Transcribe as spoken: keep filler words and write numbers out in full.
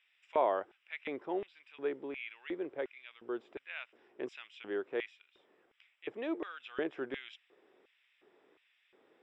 far, pecking combs until they bleed, or even pecking other birds to death in some severe cases. If new birds are introduced